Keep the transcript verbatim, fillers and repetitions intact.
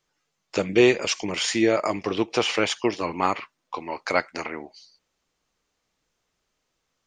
També es comercia amb productes frescos del mar com el crac de riu.